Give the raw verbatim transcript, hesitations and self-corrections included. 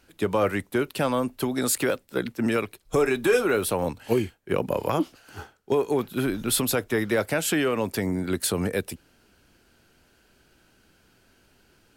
Jag bara ryckte ut kannan, tog en skvätt, lite mjölk. Hörru du, sa hon. Oj. Jag bara, va? Och, och som sagt, jag, jag kanske gör någonting liksom etik-